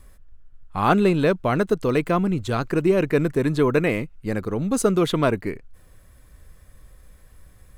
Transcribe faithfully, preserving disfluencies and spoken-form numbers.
ஆன்லைன்ல பணத்த தொலைக்காம நீ ஜாக்கிரதையா இருக்கன்னு தெரிஞ்ச உடனே எனக்கு ரொம்ப சந்தோஷமா இருக்கு.